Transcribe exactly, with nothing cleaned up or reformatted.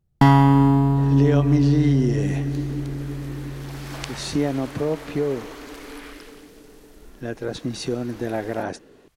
Le omilie che siano proprio la trasmissione della grazia.